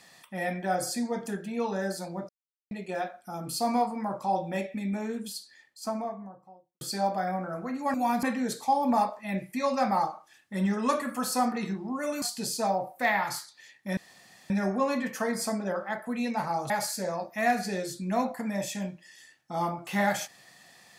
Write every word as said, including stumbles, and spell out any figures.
and uh, see what their deal is and what they're to get. Um, some of them are called Make Me Moves. Some of them are called For Sale by Owner. And what you want to do is call them up and feel them out. And you're looking for somebody who really wants to sell fast, and, and they're willing to trade some of their equity in the house, fast sale, as is, no commission, um, cash.